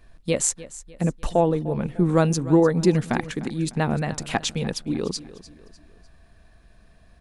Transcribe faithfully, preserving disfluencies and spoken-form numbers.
Yes, and a poorly woman who runs a roaring dinner factory that used now and then to catch me in its wheels.